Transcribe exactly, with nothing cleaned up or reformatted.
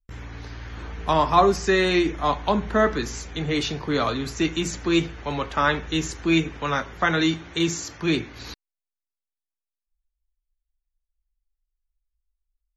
Uh, how to say uh, on purpose in Haitian Creole? You say esprit one more time. Esprit. When I finally esprit.